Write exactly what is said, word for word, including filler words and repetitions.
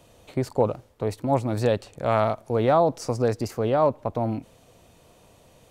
из кода. То есть можно взять э, layout, создать здесь layout, потом